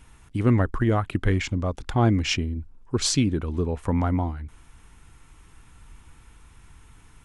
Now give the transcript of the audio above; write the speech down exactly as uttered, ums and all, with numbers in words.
Even my preoccupation about the time machine receded a little from my mind.